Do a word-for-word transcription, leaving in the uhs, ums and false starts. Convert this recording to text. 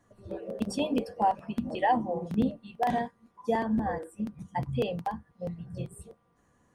Ikindi twakwigiraho ni ibara ry'amazi atemba mu migezi